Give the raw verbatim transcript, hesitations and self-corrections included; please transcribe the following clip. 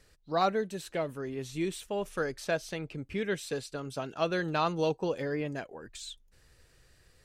Router discovery is useful for accessing computer systems on other non-local area networks.